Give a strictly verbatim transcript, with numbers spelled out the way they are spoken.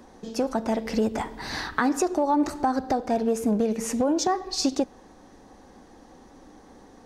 қатар кіреді. Антиқоғамдық бағыттау тәрбиесінің белгісі бойынша жеке